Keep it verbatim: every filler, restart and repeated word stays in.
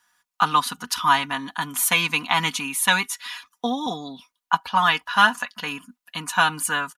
a lot of the time and, and saving energy. So it's all applied perfectly in terms of